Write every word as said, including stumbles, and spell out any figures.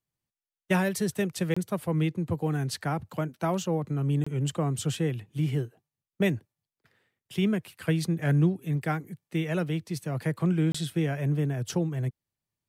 Jeg har altid stemt til venstre for midten på grund af en skarp grøn dagsorden og mine ønsker om social lighed. Men klimakrisen er nu engang det allervigtigste og kan kun løses ved at anvende atomenergi.